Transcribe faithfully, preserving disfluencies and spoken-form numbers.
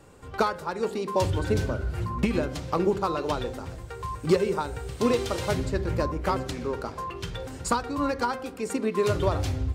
कार्डधारियों से POS machine पर डीलर अंगूठा लगवा लेता है। यही हाल पूरे प्रखंड क्षेत्र के अधिकांश डीलरों का है। साथ ही उन्होंने कहा कि किसी भी डीलर द्वारा